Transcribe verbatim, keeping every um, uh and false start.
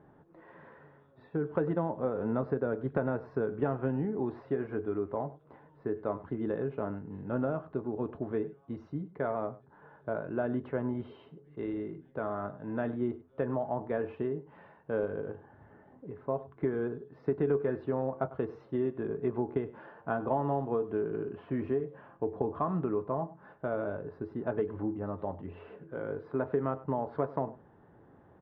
Monsieur le Président, euh, Nauseda Gitanas, bienvenue au siège de l'OTAN. C'est un privilège, un honneur de vous retrouver ici, car euh, la Lituanie est un allié tellement engagé euh, et fort que c'était l'occasion appréciée d'évoquer un grand nombre de sujets au programme de l'OTAN, euh, ceci avec vous, bien entendu. Euh, cela fait maintenant soixante